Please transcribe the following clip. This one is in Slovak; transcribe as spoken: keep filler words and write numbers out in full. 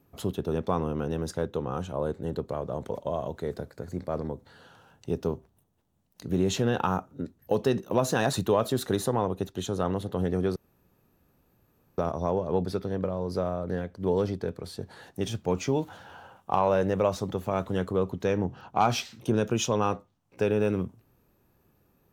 absolútne to neplánujeme, neviem, skade to máš, ale nie je to pravda. On povedal, OK, tak, tak tým pádom je to vyriešené. A tej, vlastne aj ja situáciu s Chrisom, alebo keď prišiel za mnou, som to hneď hodil za hlavu a vôbec sa to nebral za nejak dôležité, proste niečo počul, ale nebral som to fakt ako nejakú veľkú tému. Až kým neprišlo na ten jeden